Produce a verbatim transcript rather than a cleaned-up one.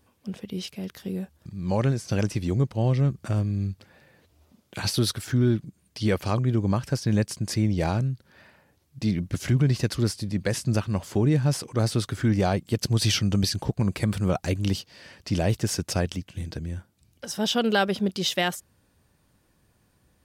und für die ich Geld kriege. Modeln ist eine relativ junge Branche. Ähm, hast du das Gefühl, die Erfahrung, die du gemacht hast in den letzten zehn Jahren, die beflügeln dich dazu, dass du die besten Sachen noch vor dir hast? Oder hast du das Gefühl, ja, jetzt muss ich schon so ein bisschen gucken und kämpfen, weil eigentlich die leichteste Zeit liegt hinter mir? Es war schon, glaube ich, mit die schwerste